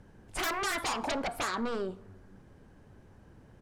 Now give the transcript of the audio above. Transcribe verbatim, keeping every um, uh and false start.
ฉันมาสองคนกับสามี